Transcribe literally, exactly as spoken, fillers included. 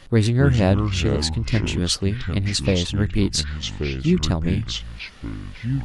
Raising her head, she looks contemptuously in his face and repeats, "You tell me."